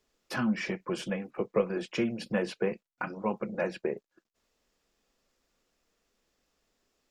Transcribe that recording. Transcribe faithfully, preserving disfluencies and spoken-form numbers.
Township was named for brothers James Nesbitt and Robert Nesbitt.